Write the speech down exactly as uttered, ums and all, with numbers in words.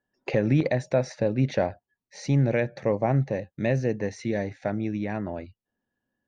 ke li estas feliĉa, sin retrovante meze de siaj familianoj.